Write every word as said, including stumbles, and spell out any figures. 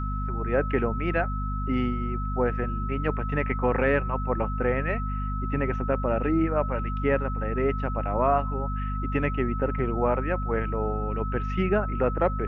seguridad que lo mira y pues el niño pues tiene que correr, ¿no? Por los trenes y tiene que saltar para arriba, para la izquierda, para la derecha, para abajo y tiene que evitar que el guardia pues lo, lo persiga y lo atrape.